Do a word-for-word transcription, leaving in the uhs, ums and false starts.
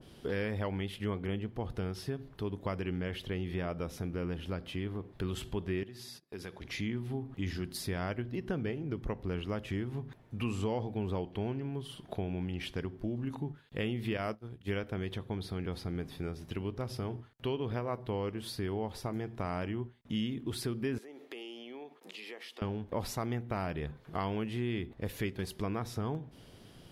é realmente de uma grande importância. Todo quadrimestre é enviado à Assembleia Legislativa pelos poderes executivo e judiciário e também do próprio legislativo, dos órgãos autônomos, como o Ministério Público, é enviado diretamente à Comissão de Orçamento, Finanças e Tributação todo o relatório seu orçamentário e o seu desempenho de gestão orçamentária, onde é feita uma explanação